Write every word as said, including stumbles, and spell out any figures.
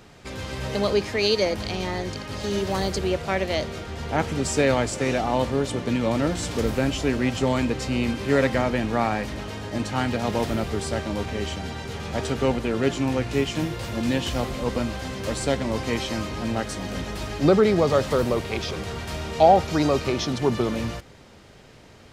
and what we created, and he wanted to be a part of it. After the sale, I stayed at Oliver's with the new owners, but eventually rejoined the team here at Agave and Rye in time to help open up their second location. I took over the original location, and Nish helped open our second location in Lexington. Liberty was our third location. All three locations were booming.